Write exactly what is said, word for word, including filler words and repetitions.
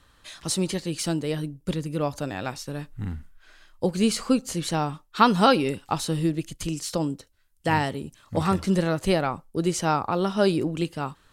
Alltså mitt hjärta gick sönder. Jag började gråta när jag läste det. Mm. Och det är så sjukt. Typ, så här, han hör ju alltså, hur vilket tillstånd det är i. Och okay. han kunde relatera. Och det är så här, alla hör ju olika.